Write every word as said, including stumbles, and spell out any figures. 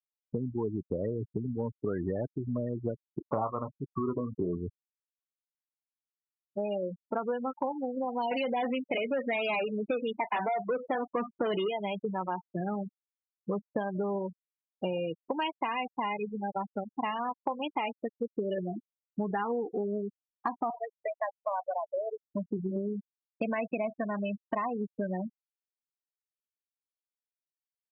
tem boas ideias, tem bons projetos, mas já se trava na cultura da empresa. É, problema comum na maioria das empresas, né? E aí muita gente acaba buscando consultoria, né, de inovação, buscando é, começar essa área de inovação para fomentar essa cultura, né? Mudar o, o, a forma de pensar dos colaboradores, conseguir ter mais direcionamento para isso, né?